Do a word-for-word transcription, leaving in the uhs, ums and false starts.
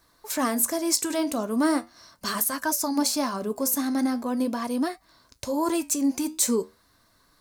फ्रान्सका रेस्टुरेन्टहरूमा भाषाका समस्याहरूको सामना गर्ने बारेमा थोरै चिन्तित छु।